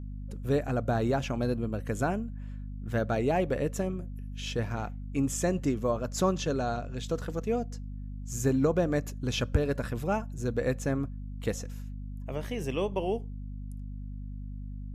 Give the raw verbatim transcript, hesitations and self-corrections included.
ועל הבעיה שעומדת במרכזן, והבעיה היא בעצם שהאינסנטיב או הרצון של הרשתות חברתיות זה לא באמת לשפר את החברה, זה בעצם כסף. אבל אחי, זה לא ברור?